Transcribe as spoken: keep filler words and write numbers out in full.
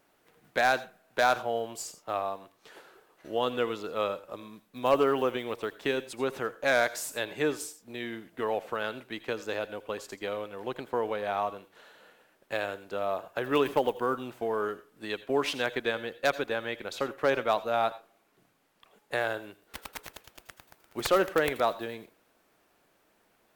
bad bad homes. Um, one, there was a, a mother living with her kids with her ex and his new girlfriend because they had no place to go and they were looking for a way out. And and uh, I really felt a burden for the abortion epidemic, epidemic, and I started praying about that. And we started praying about doing